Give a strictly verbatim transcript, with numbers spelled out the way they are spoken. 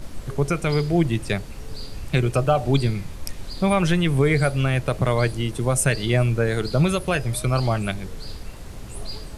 Так вот это вы будете. Я говорю, тогда будем. Ну вам же невыгодно это проводить, у вас аренда. Я говорю, да мы заплатим, все нормально.